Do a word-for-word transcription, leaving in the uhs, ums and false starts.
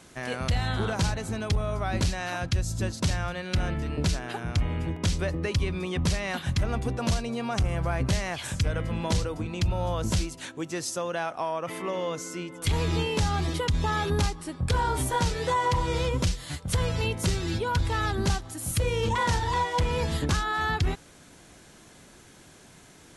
Get down. Who the hottest in the world right now? Just touched down in London town. Bet they give me a pound. Tell them put the money in my hand right now. Set up a motor, we need more seats. We just sold out all the floor seats. Take me on a trip, I'd like to go someday. Take me to New York, I'd love to see L A. I